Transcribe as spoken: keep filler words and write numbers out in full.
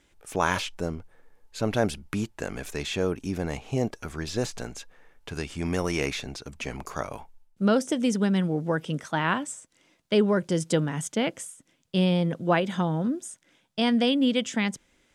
flashed them, sometimes beat them if they showed even a hint of resistance to the humiliations of Jim Crow. Most of these women were working class. They worked as domestics in white homes, and they needed transport.